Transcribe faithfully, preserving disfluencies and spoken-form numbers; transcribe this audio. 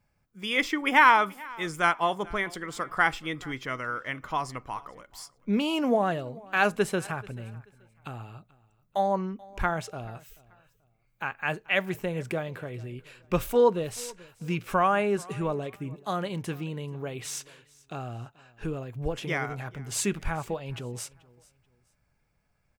The issue we have is that all the plants are going to start crashing into each other and cause an apocalypse. Meanwhile, as this is happening, uh, on Paris Earth, uh, as everything is going crazy, before this, the Prize, who are like the unintervening race, uh, who are like watching yeah, everything happen, yeah. the super powerful angels,